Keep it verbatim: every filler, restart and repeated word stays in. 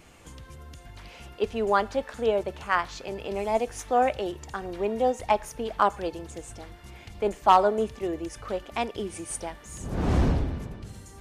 If you want to clear the cache in Internet Explorer eight on Windows X P operating system, then follow me through these quick and easy steps.